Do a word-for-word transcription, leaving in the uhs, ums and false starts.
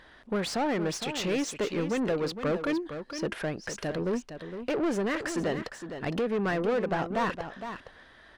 "We're sorry, Mister Chase, that your window was broken," said Frank steadily. "It was an accident. I give you my word about that."